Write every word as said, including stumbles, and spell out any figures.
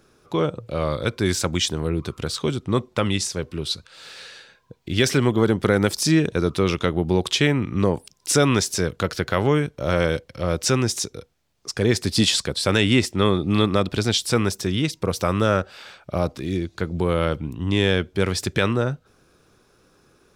Это и с обычной валютой происходит, но там есть свои плюсы. Если мы говорим про эн эф ти, это тоже как бы блокчейн, но ценности как таковой, ценность скорее эстетическая. То есть она есть, но, но надо признать, что ценность есть, просто она как бы не первостепенная.